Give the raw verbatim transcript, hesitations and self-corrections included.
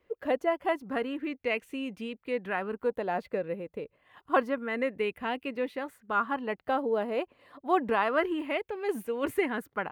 کھچا کھچ بھری ہوئی taxi jeep کے ڈرائیور کو تلاش کر رہے تھے اور جب میں نے دیکھا کہ جو شخص باہر لٹکا ہوا ہے وہ ڈرائیور ہی ہے تو میں زور سے ہنس پڑا۔